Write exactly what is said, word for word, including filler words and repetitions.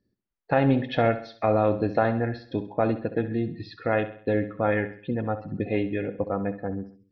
Timing charts allow designers to qualitatively describe the required kinematic behavior of a mechanism.